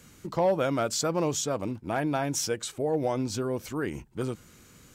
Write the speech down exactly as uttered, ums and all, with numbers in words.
Call them at seven oh seven, nine nine six, four one oh three. Visit